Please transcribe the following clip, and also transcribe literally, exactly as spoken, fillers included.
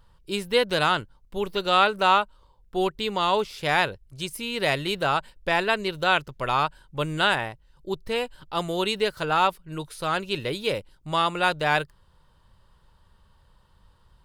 इसदे दुरान, पुर्तगाल दा पोर्टिमाओ शैह्‌र, जिसी रैली दा पैह्‌ला निर्धारत पड़ाऽ बनना ऐ, उत्थैं अमौरी दे खलाफ नुकसान गी लेइयै मामला दायर